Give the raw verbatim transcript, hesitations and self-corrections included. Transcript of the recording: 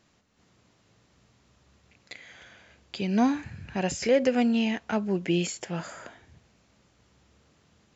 кино расследование об убийствах